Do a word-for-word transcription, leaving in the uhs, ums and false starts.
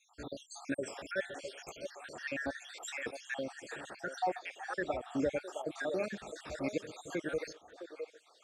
about